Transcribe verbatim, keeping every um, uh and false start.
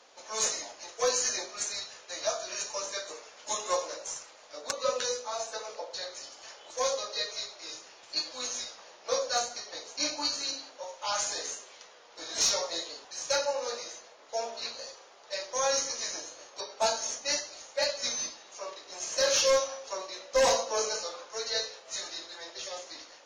inclusive. In policy is inclusive, then you have to use the concept of good governance. Now, good governance has seven objectives. The first objective is equity, not that statement, equity of access to decision making. The second one is complete, empowering citizens to participate effectively from the inception, from the thought process of the project till the implementation stage.